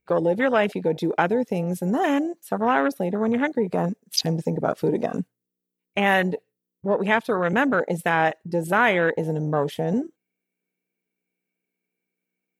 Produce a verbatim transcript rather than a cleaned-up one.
go live your life, you go do other things. And then several hours later, when you're hungry again, it's time to think about food again. And what we have to remember is that desire is an emotion.